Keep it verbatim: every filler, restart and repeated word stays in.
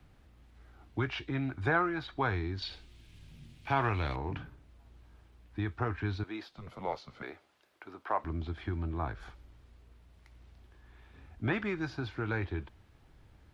which in various ways paralleled the approaches of Eastern philosophy to the problems of human life. Maybe this is related